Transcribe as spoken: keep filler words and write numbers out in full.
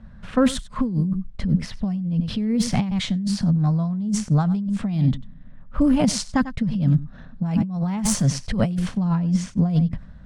First coup to explain the curious actions of Maloney's loving friend, who has stuck to him like molasses to a fly's leg.